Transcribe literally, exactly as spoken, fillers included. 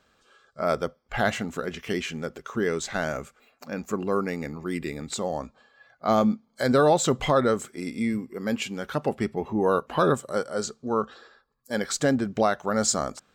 uh, the passion for education that the Creos have, and for learning and reading and so on. Um, and they're also part of, you mentioned a couple of people who are part of, uh, as were an extended Black Renaissance.